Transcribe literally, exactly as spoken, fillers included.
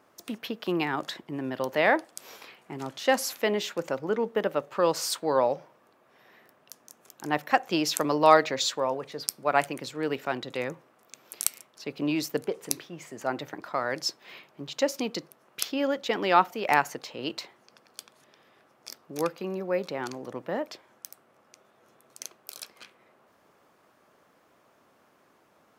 be peeking out in the middle there. And I'll just finish with a little bit of a pearl swirl. And I've cut these from a larger swirl, which is what I think is really fun to do. So you can use the bits and pieces on different cards. And you just need to peel it gently off the acetate, working your way down a little bit.